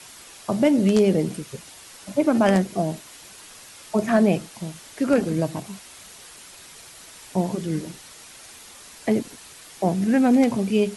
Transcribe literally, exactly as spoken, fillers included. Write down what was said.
어, 맨 위에 왼쪽에. 일 번 말한, 어, 어, 자네. 어, 그걸 눌러봐봐. 어, 그거 눌러. 아니, 어, 누르면은 거기에